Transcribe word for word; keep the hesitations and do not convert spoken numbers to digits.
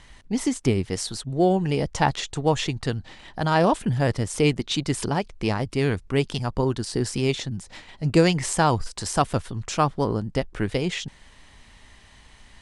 Missus Davis was warmly attached to Washington, and I often heard her say that she disliked the idea of breaking up old associations and going south to suffer from trouble and deprivation.